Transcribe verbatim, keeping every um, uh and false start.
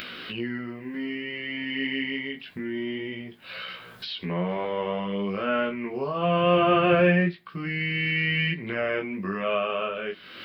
You meet me, small and white, clean and bright.